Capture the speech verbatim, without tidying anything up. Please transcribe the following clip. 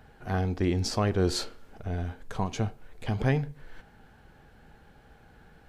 and the Insiders uh, Karcher campaign.